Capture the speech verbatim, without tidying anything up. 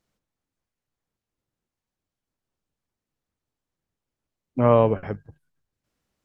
اه بحبه.